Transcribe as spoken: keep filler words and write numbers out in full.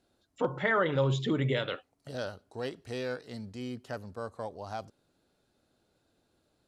for pairing those two together. Yeah, great pair indeed. Kevin Burkhardt will have